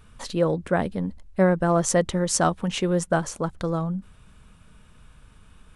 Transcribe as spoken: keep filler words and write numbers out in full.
The old dragon, Arabella said to herself when she was thus left alone.